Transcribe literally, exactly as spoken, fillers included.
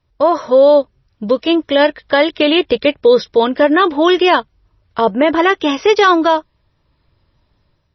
ओहो, booking clerk कल के लिए टिकट पोस्टपोन करना भूल गया। अब मैं भला कैसे जाऊँगा?